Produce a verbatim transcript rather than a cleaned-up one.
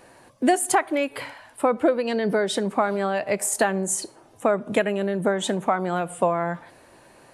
This technique for proving an inversion formula extends for getting an inversion formula for